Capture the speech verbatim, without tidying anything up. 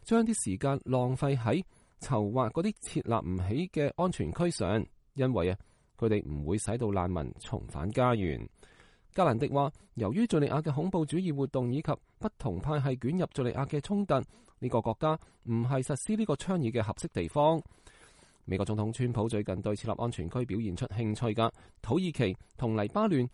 將啲時間浪費喺籌劃嗰啲設立唔起嘅安全區上，因為啊，佢哋唔會使到難民重返家園。格蘭迪話，由於敘利亞嘅恐怖主義活動以及不同派系捲入敘利亞嘅衝突，呢個國家唔係實施呢個倡議嘅合適地方。美國總統川普最近對設立安全區表現出興趣㗎。土耳其同黎巴嫩